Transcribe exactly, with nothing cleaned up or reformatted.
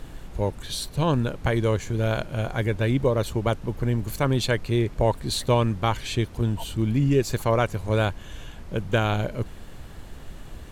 پاکستان پیدا شده. اگر در این باره صحبت بکنیم، گفته میشه که پاکستان بخش کنسولی سفارت خود در